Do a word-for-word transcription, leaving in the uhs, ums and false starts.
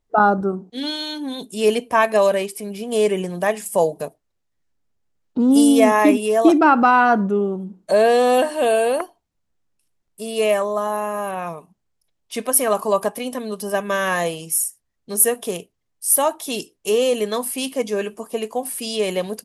Dado. Uhum. E ele paga a hora extra em dinheiro, ele não dá de folga. E Hum, que, aí que ela. babado. Aham. E ela. Tipo assim, ela coloca trinta minutos a mais, não sei o quê. Só que ele não fica de olho porque ele confia, ele é muito